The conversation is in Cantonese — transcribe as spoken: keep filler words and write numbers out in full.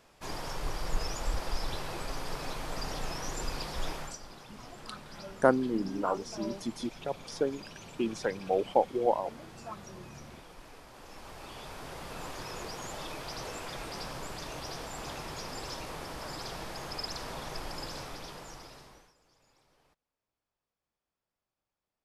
近年樓市節節急升，變成無殼蝸牛